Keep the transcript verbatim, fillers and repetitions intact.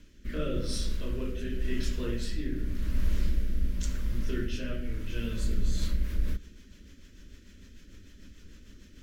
because of what t- takes place here. The third chapter of Genesis.